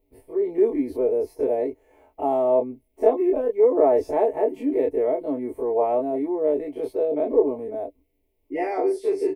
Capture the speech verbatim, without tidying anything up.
three newbies with us today. Um, tell me about your rise. How, how did you get there? I've known you for a while now. You were, I think, just a member when we met. Yeah, I was just a